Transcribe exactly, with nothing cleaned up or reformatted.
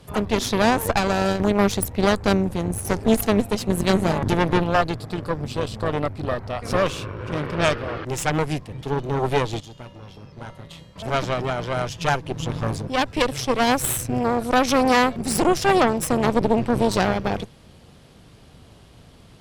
Jestem pierwszy raz, ale mój mąż jest pilotem, więc z lotnictwem jesteśmy związani. Gdybym był młody, to tylko bym się szkolił na pilota. Coś pięknego. Niesamowite. Trudno uwierzyć, że tak można latać. Wrażenia, że aż ciarki przechodzą. Ja pierwszy raz, no wrażenia wzruszające nawet bym powiedziała bardzo.